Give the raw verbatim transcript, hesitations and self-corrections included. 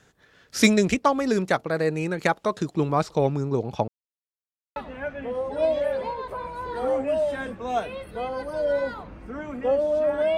สิ่งหนึ่งที่ต้องไม่ลืมจากประเด็นนี้นะครับก็คือกรุงมอสโกเมืองหลวงของ